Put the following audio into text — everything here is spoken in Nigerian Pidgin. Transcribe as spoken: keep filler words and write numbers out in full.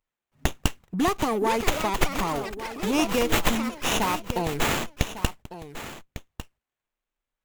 Black and white fat cow wey get two sharp horns.